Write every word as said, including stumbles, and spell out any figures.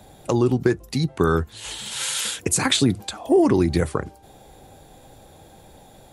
a little bit deeper, it's actually totally different.